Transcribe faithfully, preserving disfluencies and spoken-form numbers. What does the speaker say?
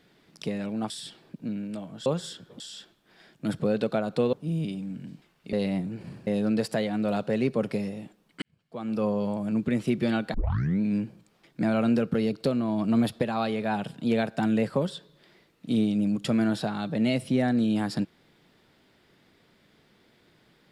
que de algunas nos, nos puede tocar a todos y eh, eh, dónde está llegando la peli, porque cuando en un principio en el me hablaron del proyecto no, no me esperaba llegar, llegar tan lejos, y ni mucho menos a Venecia ni a San